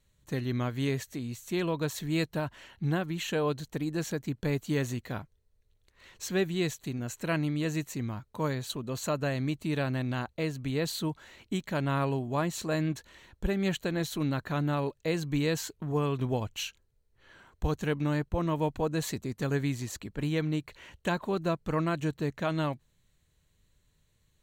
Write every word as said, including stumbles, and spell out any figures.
Teljima vijesti iz cijeloga svijeta na više od trideset pet jezika. Sve vijesti na stranim jezicima koje su do sada emitirane na S B S-u i kanalu Viceland premještene su na kanal S B S World Watch. Potrebno je ponovo podesiti televizijski prijemnik tako da pronađete kanal